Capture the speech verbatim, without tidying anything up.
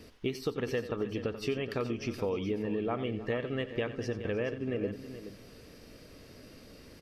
Esso presenta vegetazione caducifoglie nelle lame interne e piante sempreverdi nelle